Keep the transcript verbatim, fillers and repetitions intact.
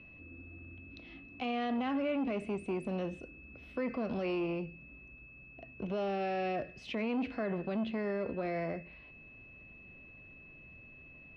And navigating Pisces season is frequently the strange part of winter where